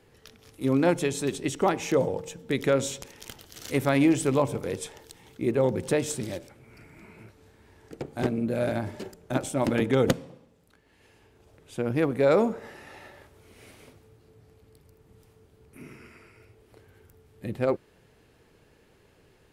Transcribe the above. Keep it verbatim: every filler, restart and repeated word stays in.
You'll notice that it's quite short, because if I used a lot of it, you'd all be tasting it. And uh, that's not very good. So here we go. It helps.